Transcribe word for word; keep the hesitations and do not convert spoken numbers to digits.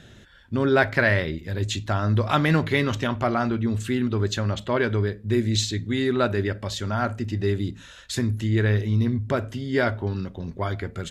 non la crei recitando, a meno che non stiamo parlando di un film dove c'è una storia dove devi seguirla, devi appassionarti, ti devi sentire in empatia con, con qualche personaggio.